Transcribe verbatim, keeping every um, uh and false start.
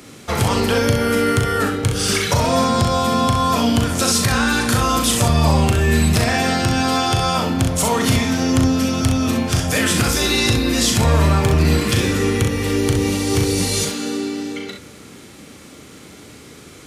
I wonder, oh, if the sky comes falling down for you, there's nothing in this world I wouldn't do.